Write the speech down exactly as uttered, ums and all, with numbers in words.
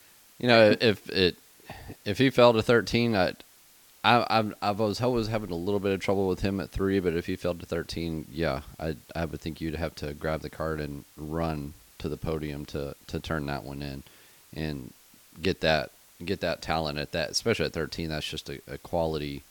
You know, if it if he fell to thirteen, I I I was always having a little bit of trouble with him at three, but if he fell to thirteen, yeah, I I would think you'd have to grab the card and run to the podium to, to turn that one in, and get that get that talent at that, especially at thirteen. That's just a, a quality